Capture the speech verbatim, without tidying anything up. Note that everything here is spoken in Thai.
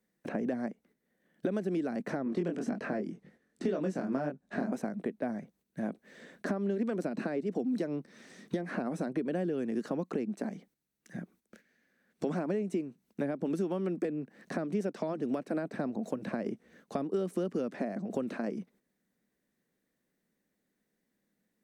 ไทยได้แล้วมันจะมีหลายคำที่เป็นภาษาไทยที่เราไม่สามารถหาภาษาอังกฤษได้นะครับคำหนึ่งที่เป็นภาษาไทยที่ผมยังยังหาภาษาอังกฤษไม่ได้เลยเนี่ยคือคำว่าเกรงใจนะครับผมหาไม่ได้จริงๆนะครับผมรู้สึกว่ามันเป็นคำที่สะท้อนถึงวัฒนธรรมของคนไทยความเอื้อเฟื้อเผื่อแผ่ของคนไทย